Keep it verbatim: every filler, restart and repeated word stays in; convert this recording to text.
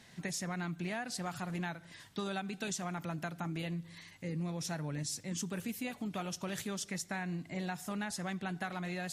Se van a ampliar, se va a jardinar todo el ámbito y se van a plantar también eh, nuevos árboles. En superficie, junto a los colegios que están en la zona, se va a implantar la medida de